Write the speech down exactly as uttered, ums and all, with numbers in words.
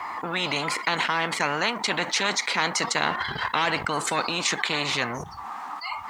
readings and hymns are linked to the church cantata article for each occasion.